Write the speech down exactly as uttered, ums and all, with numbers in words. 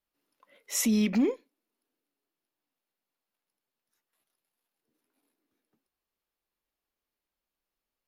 Sieben?